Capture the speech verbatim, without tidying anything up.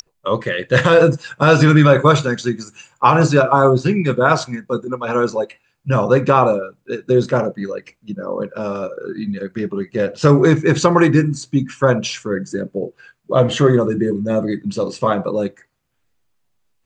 Okay, that, that was going to be my question actually, because honestly, I, I was thinking of asking it, but then in my head I was like, no, they gotta. There's gotta be like you know, uh, you know, be able to get. So if if somebody didn't speak French, for example, I'm sure you know they'd be able to navigate themselves fine. But like,